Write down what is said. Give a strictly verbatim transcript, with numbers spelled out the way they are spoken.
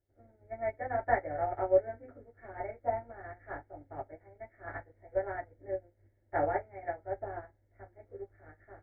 อืมยังไงก็แล้วแต่เดี๋ยวเราเอาเรื่องที่คุณลูกค้าได้แจ้งมาค่ะส่งต่อไปให้นะคะอาจจะใช้เวลานิดหนึ่งแต่ว่ายังไงเราก็จะทำให้คุณลูกค้าค่ะ